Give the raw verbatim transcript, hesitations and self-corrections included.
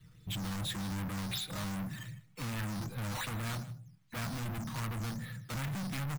Genesee or thereabouts, um, and uh, so that that may be part of it. But I think the other